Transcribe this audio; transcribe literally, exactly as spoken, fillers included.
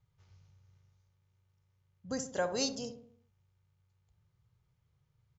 быстро выйди